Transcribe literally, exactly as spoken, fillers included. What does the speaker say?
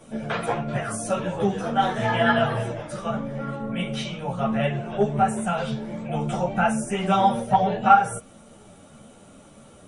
Quand personne d'autre n'a rien à foutre, mais qui nous rappelle au passage notre passé d'enfant passé.